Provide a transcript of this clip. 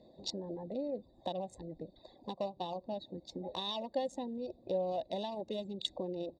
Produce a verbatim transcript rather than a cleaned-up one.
వచ్చింది అన్నది తర్వాత సంగతి. నాకు ఒక అవకాశం వచ్చింది. ఆ అవకాశాన్ని ఎలా ఉపయోగించుకొని